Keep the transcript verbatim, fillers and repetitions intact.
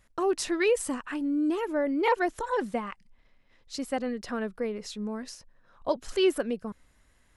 "Oh, Teresa, I never, never thought of that," she said in a tone of greatest remorse. "Oh, please let me go."